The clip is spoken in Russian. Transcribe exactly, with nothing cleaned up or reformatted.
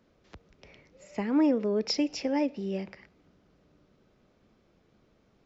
самый лучший человек